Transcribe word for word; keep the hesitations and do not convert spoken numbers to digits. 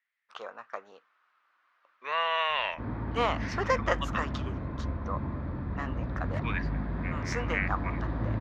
けよ、中に。うわー。で、それだったら使い切れる、きっと。何年かで。そうですね。うん、住んでんだもんだって。